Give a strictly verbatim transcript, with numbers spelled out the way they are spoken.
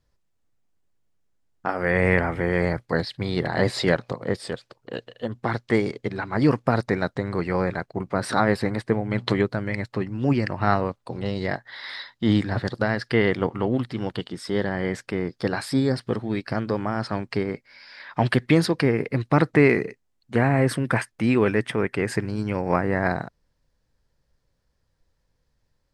A ver, a ver, pues mira, es cierto, es cierto. Eh, En parte, eh, la mayor parte la tengo yo de la culpa, ¿sabes? En este momento yo también estoy muy enojado con ella y la verdad es que lo, lo último que quisiera es que, que la sigas perjudicando más, aunque, aunque pienso que en parte ya es un castigo el hecho de que ese niño vaya